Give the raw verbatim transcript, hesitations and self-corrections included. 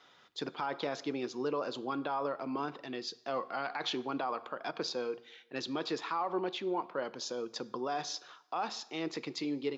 to the podcast, giving as little as one dollar a month and as or actually one dollar per episode, and as much as however much you want per episode to bless us and to continue getting